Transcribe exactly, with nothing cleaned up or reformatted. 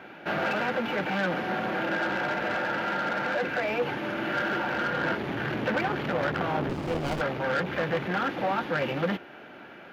What happened to your parents? Afraid. The real store called In Other Words says it's not cooperating with